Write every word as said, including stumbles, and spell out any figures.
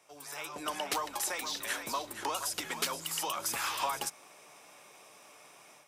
Hating on my rotation, more bucks, giving no fucks. Hard to